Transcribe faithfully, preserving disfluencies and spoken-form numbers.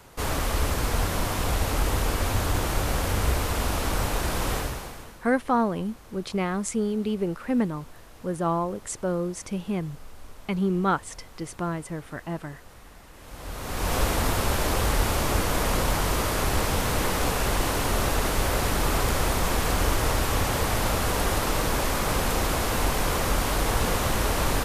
Her folly, which now seemed even criminal, was all exposed to him, and he must despise her forever.